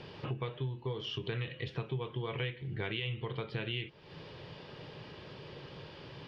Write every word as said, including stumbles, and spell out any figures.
Okupatuko zuten estatubatuarrek garia inportatzeari